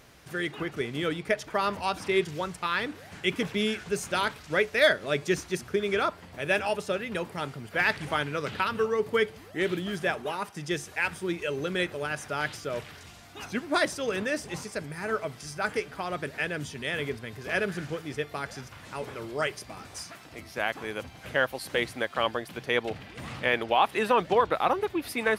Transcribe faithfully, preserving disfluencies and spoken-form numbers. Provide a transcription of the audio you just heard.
very quickly. And, you know, you catch Chrom off stage one time, it could be the stock right there, like just just cleaning it up. And then all of a sudden, you know, Chrom comes back, you find another combo real quick, you're able to use that waft to just absolutely eliminate the last stock. So SuperPie's still in this. It's just a matter of just not getting caught up in N M's shenanigans, man, because N M's been putting these hitboxes out in the right spots. Exactly, the careful spacing that Chrom brings to the table. And Waft is on board, but I don't think we've seen nice